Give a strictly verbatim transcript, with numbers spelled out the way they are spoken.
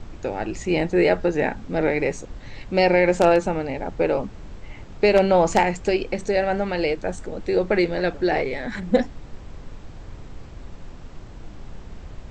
Al siguiente día pues ya me regreso. Me he regresado de esa manera, pero, pero no, o sea, estoy, estoy armando maletas, como te digo, para irme a la playa.